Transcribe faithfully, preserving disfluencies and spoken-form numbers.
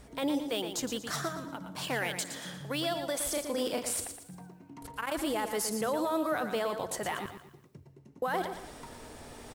anything to become a parent realistically expects. I V F is no longer available to them. What?